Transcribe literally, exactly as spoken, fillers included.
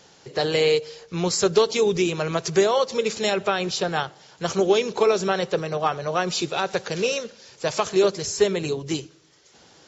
על מוסדות יהודיים, על מטבעות מלפני אלפיים שנה. אנחנו רואים כל הזמן את המנורה. המנורה עם שבעת הקנים, זה הפך להיות לסמל יהודי.